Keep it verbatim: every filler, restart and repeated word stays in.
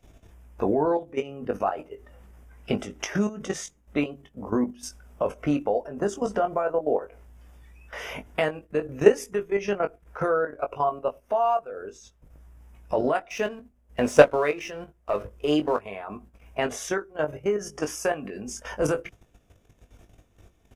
the world being divided into two distinct groups of people, and this was done by the Lord. And that this division occurred upon the Father's election and separation of Abraham and certain of his descendants as a